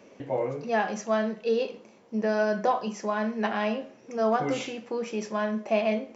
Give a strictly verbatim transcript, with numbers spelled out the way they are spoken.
ya is one eight the dog is one nine the one two three push is one ten